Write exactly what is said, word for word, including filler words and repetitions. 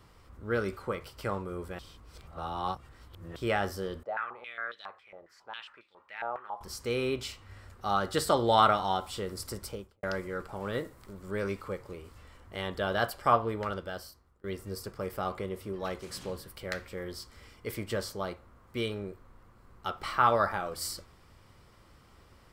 really quick kill move. And, uh, he has a down air that can smash people down off the stage. Uh, just a lot of options to take care of your opponent really quickly. And uh, that's probably one of the best reasons to play Falcon if you like explosive characters. If you just like being a powerhouse